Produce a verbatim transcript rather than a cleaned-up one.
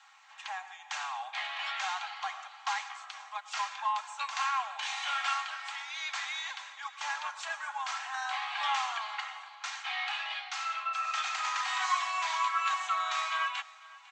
Heavy now, we gotta fight the fight, but short bombs somehow. Turn on the T V, you can watch everyone have fun.